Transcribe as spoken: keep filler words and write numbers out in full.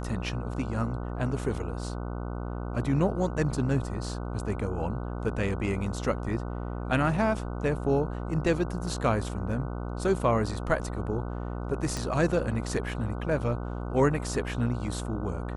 attention of the young and the frivolous. I do not want them to notice, as they go on, that they are being instructed, and I have, therefore, endeavoured to disguise from them, so far as is practicable, that this is either an exceptionally clever or an exceptionally useful work.